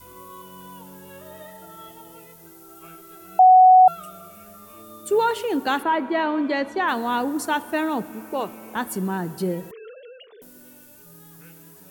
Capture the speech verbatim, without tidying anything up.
Túwó shinkafa jẹ́ oúnjẹ tí àwọn Haúsá fẹ́ràn púpọ̀ láti máa jẹ.